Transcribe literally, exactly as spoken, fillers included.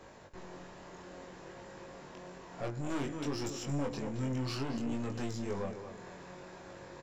Одно и то же смотрим, ну неужели не надоело?